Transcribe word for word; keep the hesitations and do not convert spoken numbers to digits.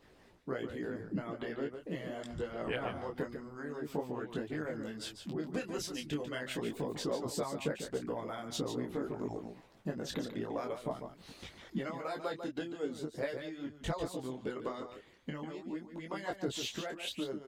right here now, David, and uh, yeah. I'm looking really forward to hearing these. We've been listening to them, actually, folks. All the sound checks have been going on, so we've heard a little, and it's going to be a lot of fun. You know, what I'd like to do is have you tell us a little bit about, you know, we, we, we might have to stretch the,